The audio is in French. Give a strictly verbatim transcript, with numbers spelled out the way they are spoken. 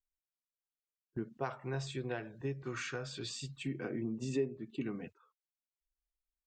Le parc national d'Etosha se situe à une dizaine de kilomètres.